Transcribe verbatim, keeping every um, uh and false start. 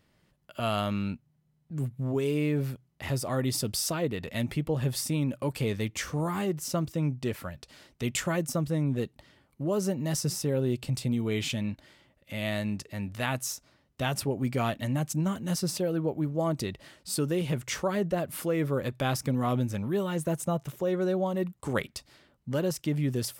um, wave has already subsided and people have seen, okay, they tried something different. They tried something that wasn't necessarily a continuation, and and that's that's what we got, and that's not necessarily what we wanted. So they have tried that flavor at Baskin Robbins and realized that's not the flavor they wanted. Great. Let us give you this